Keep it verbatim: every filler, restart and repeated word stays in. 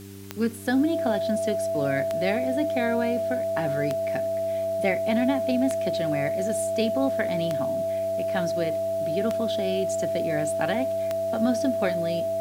With so many collections to explore, there is a Caraway for every cook. Their internet-famous kitchenware is a staple for any home. It comes with beautiful shades to fit your aesthetic, but most importantly,